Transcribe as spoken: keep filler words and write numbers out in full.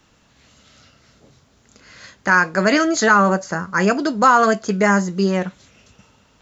так говорил не жаловаться а я буду баловать тебя сбер